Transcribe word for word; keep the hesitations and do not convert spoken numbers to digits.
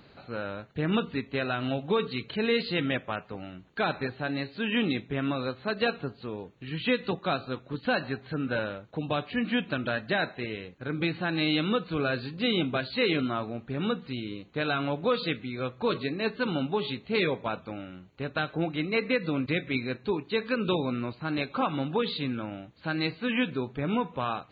Pema Tela Ngogoji Keleshe Mepatung, Kate Sane Sujuni Pema Sajatsu, Jushe Tokas Kusaji Tsunda, Kumba Chunju Tanda Jate, Rambisane Yamutula Jijin Bashe Yunagun Pemuti, Tela Ngogoshe Biga Koji Netsa Momboshi Teo Patung, Teta Kongi Nededun Debiga Tu Jekando no Sane Kamomboshi no, Sane Sujudu Pemupa.